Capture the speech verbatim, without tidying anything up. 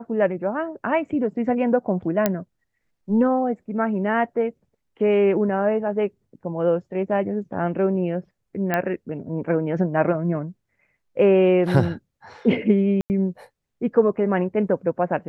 fulano. Y yo, ah, ay, sí, yo estoy saliendo con fulano. No, es que imagínate que una vez hace como dos, tres años estaban reunidos en una, re- bueno, reunidos en una reunión, em, y, y como que el man intentó propasarse